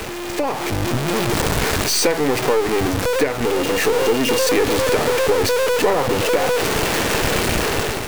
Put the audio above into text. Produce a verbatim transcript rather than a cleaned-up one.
Fuck. The second worst part of the game is definitely control, but we shall see it just die twice right off the bat.